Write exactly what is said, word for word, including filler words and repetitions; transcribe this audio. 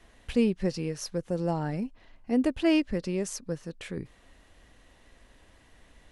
plea piteous with a lie, and the plea piteous with the truth.